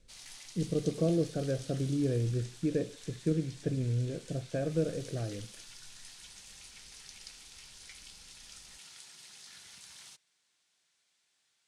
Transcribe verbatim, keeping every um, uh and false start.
Il protocollo serve a stabilire e gestire sessioni di streaming tra server e client.